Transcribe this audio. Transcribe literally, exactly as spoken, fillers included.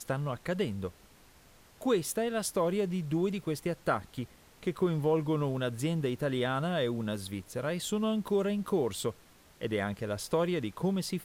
stanno accadendo. Questa è la storia di due di questi attacchi, che coinvolgono un'azienda italiana e una svizzera e sono ancora in corso, ed è anche la storia di come si